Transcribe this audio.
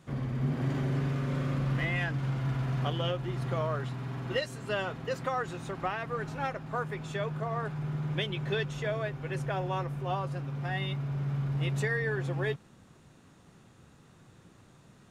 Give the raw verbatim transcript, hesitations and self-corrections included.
Man, I love these cars. This is a this car is a Survivor. It's not a perfect show car. I mean, you could show it, but it's got a lot of flaws in the paint. The interior is original.